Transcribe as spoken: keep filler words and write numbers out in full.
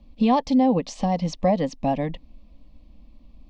He ought to know which side his bread is buttered.